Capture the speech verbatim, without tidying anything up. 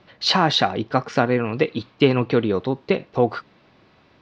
シャーシャー威嚇されるので一定の距離をとって遠く